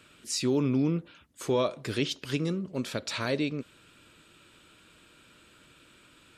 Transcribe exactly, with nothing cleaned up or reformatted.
nun vor Gericht bringen und verteidigen.